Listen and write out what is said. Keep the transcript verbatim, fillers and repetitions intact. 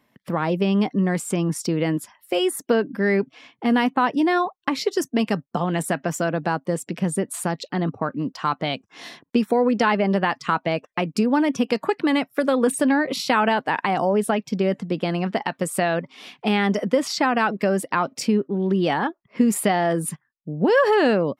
Thriving Nursing Students Facebook group. And I thought, you know, I should just make a bonus episode about this because it's such an important topic. Before we dive into that topic, I do want to take a quick minute for the listener shout out that I always like to do at the beginning of the episode. And this shout out goes out to Leah, who says, woohoo!